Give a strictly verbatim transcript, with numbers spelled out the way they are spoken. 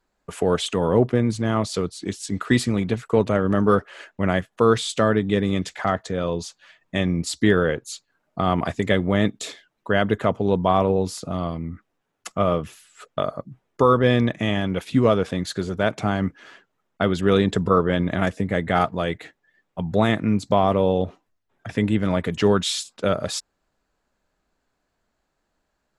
before a store opens now. So it's, it's increasingly difficult. I remember when I first started getting into cocktails and spirits, um, I think I went, grabbed a couple of bottles um, of uh, bourbon and a few other things. Cause at that time I was really into bourbon, and I think I got like a Blanton's bottle. I think even like a George, uh,